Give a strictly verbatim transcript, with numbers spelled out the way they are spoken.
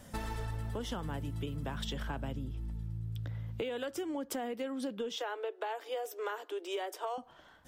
خوش آمدید به این بخش خبری. ایالات متحده روز دوشنبه برخی از محدودیت‌ها